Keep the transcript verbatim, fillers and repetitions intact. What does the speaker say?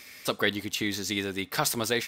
This upgrade you could choose is either the customization